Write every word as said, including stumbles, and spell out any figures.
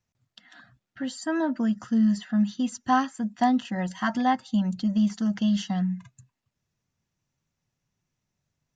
Presumably clues from his past adventures had led him to this location.